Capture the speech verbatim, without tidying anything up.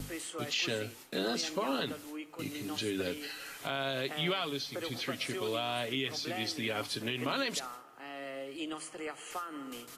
which uh, yeah, that's fine. You can do that. Uh, you are listening to three Triple R. Yes, it is the afternoon. My name's